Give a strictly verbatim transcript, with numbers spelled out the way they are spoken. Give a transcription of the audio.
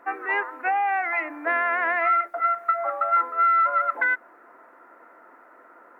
This very night.